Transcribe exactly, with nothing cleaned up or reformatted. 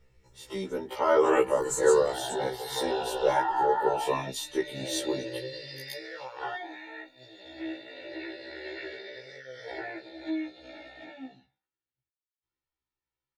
Steven Tyler of Aerosmith sings back vocals on Sticky Sweet.